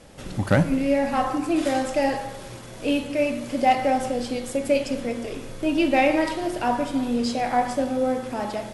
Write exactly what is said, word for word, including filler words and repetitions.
Okay. New Year Hopkinton Girl Scout, eighth grade Cadet Girl Scout Shoot six eight two four three. Thank you very much for this opportunity to share our Civil War project.